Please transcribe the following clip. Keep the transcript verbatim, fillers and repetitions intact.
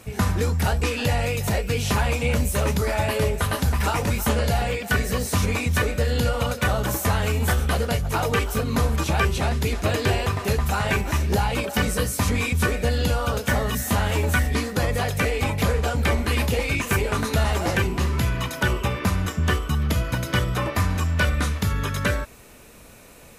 Look at the lights, heavy shining so bright. How we see the life is a street with a lot of signs. But the better way to move, charge and people at the time. Life is a street with a lot of signs. You better take her, don't complicate your mind.